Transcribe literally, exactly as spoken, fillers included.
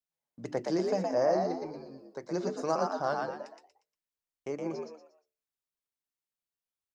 بتكلفة أقل من تكلفة صناعتها عندك. هي دي المشكلة.